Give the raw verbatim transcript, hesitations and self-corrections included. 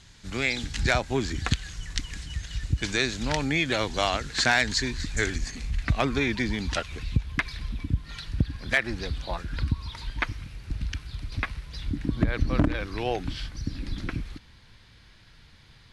doing the opposite. There is no need of God. Science is everything, although it is imperfect. That is their fault. Therefore they are rogues.